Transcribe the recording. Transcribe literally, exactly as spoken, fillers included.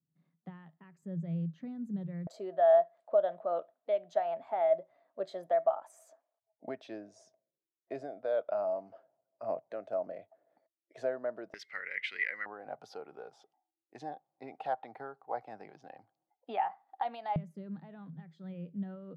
that acts as a transmitter to the quote-unquote big giant head, which is their boss. Which is, isn't that, um, oh, don't tell me. Because I remember this part, actually. I remember an episode of this. Isn't it, isn't Captain Kirk? Why can't I think of his name? Yeah. I mean, I assume. I don't actually know